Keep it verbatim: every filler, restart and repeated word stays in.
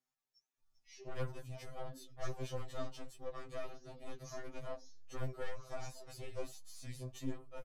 What if the future holds? Artificial intelligence will undoubtedly be at the heart of it all. Join Graham Class as he hosts Season two of